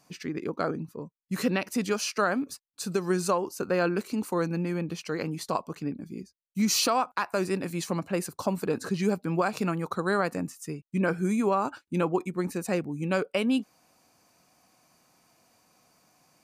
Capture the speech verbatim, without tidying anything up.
industry that you're going for. You connected your strengths to the results that they are looking for in the new industry, and you start booking interviews. You show up at those interviews from a place of confidence because you have been working on your career identity. You know who you are, you know what you bring to the table, you know any